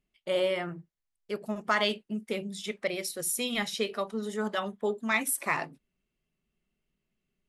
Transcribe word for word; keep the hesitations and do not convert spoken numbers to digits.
É, eu comparei em termos de preço, assim, achei Campos do Jordão um pouco mais caro.